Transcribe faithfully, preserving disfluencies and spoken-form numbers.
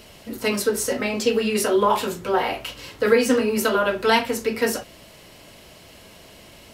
things with Sitman tea, we use a lot of black. The reason we use a lot of black is because